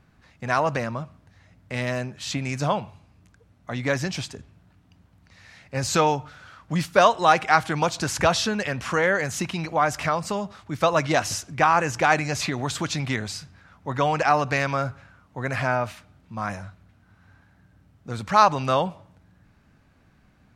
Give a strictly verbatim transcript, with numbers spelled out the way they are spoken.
in Alabama, and she needs a home. Are you guys interested? And so we felt like after much discussion and prayer and seeking wise counsel, we felt like, yes, God is guiding us here. We're switching gears. We're going to Alabama. We're going to have Maya. There's a problem, though.